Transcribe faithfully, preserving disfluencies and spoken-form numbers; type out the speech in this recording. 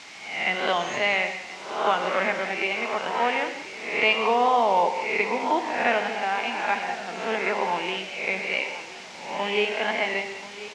Entonces, cuando, por ejemplo, me piden mi portafolio, tengo, tengo un book, pero no está en la página, no se lo envío como un link, este, un link en la gente.